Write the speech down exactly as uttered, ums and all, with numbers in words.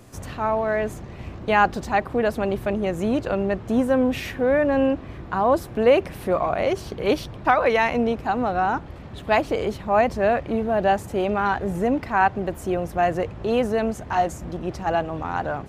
Towers. Ja, total cool, dass man die von hier sieht und mit diesem schönen Ausblick für euch, ich schaue ja in die Kamera, spreche ich heute über das Thema SIM-Karten bzw. eSIMs als digitaler Nomade.